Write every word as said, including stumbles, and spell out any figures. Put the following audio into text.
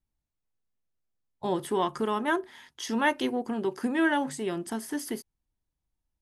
어, 좋아. 그러면 주말 끼고, 그럼 너 금요일에 혹시 연차 쓸 수 있어?